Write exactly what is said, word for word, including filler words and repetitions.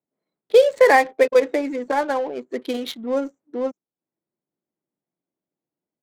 Quem será que pegou e fez isso? "Ah não, isso aqui enche duas duas"